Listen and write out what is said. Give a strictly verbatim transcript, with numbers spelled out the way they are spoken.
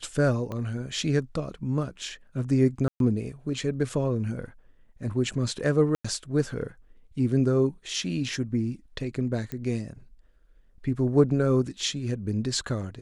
fell on her, she had thought much of the ignominy which had befallen her, and which must ever rest with her, even though she should be taken back again. People would know that she had been discarded.